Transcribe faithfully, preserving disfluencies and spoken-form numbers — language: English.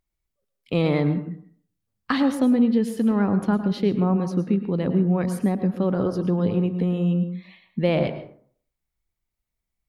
And I have so many just sitting around talking shit moments with people that we weren't snapping photos or doing anything that